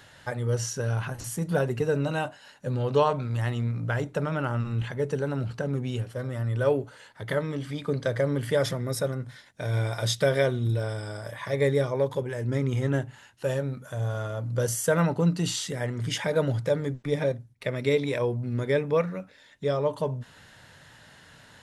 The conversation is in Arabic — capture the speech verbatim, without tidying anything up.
يعني بس حسيت بعد كده ان انا الموضوع يعني بعيد تماما عن الحاجات اللي انا مهتم بيها، فاهم؟ يعني لو هكمل فيه كنت هكمل فيه عشان مثلا آه، اشتغل آه، حاجة ليها علاقة بالالماني هنا، فاهم؟ آه، بس انا ما كنتش يعني مفيش حاجة مهتم بيها كمجالي او مجال بره ليها علاقة